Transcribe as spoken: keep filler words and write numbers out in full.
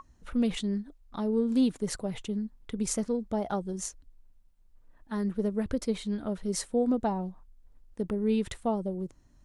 permission, I will leave this question to be settled by others." And with a repetition of his former bow, the bereaved father with